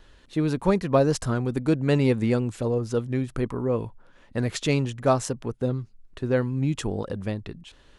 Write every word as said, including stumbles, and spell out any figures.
She was acquainted by this time with a good many of the young fellows of Newspaper Row, and exchanged gossip with them to their mutual advantage.